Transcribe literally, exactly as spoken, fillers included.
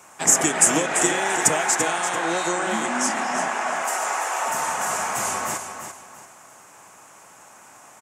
Haskins looked in, touchdown Wolverines.